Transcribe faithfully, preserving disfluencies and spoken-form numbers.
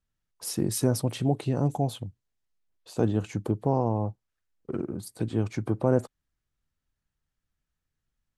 C'est, c'est un sentiment qui est inconscient. C'est-à-dire, tu peux pas, euh, c'est-à-dire, tu peux pas l'être